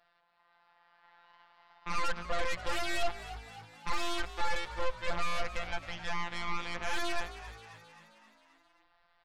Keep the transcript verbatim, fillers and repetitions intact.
आठ तारीख को बिहार के नतीजे आने वाले हैं।